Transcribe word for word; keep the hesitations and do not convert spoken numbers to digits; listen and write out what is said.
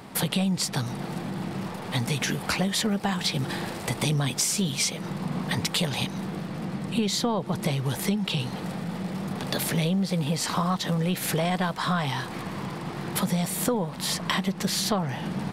against them, and they drew closer about him that they might seize him and kill him. He saw what they were thinking, but the flames in his heart only flared up higher, for their thoughts added the sorrow